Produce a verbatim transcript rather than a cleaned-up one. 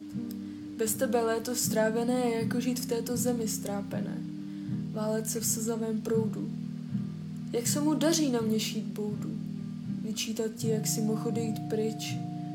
Bez tebe léto strávené je jako žít v této zemi strápené. Válet se v slzavém proudu. Jak se mu daří na mě šít boudu? Vyčítat ti, jak si mohl odejít pryč,